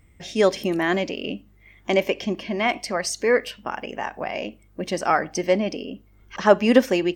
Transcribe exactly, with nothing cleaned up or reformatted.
healed humanity. And if it can connect to our spiritual body that way, which is our divinity, how beautifully we